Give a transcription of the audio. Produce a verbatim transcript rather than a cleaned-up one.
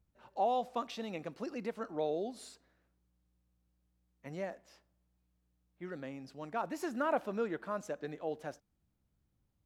all functioning in completely different roles, and yet he remains one God. This is not a familiar concept in the Old Testament.